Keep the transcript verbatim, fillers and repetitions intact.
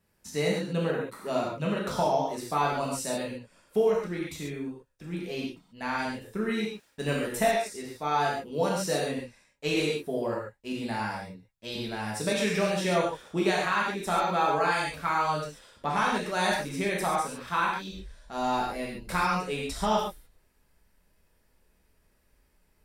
Stand, the number, uh, number to call is five one seven, four three two, three eight nine three. The number to text is five one seven, eight eight four, eight nine eight nine. So make sure to join the show. We got hockey to talk about. Ryan Collins behind the glass, but he's here to talk some hockey. Uh, and Collins, a tough